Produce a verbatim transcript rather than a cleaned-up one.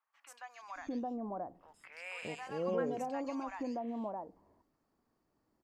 que un daño moral. Un daño moral. Ok. Generan algo más que un daño moral.